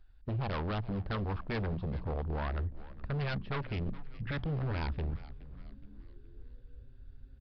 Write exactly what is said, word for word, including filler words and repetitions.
We had a rough and tumble scrimmage in the cold water, coming out choking, dripping and laughing.